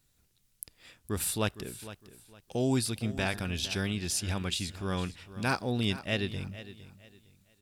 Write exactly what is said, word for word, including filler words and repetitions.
Reflective, always looking back on his journey to see how much he's grown, not only in editing,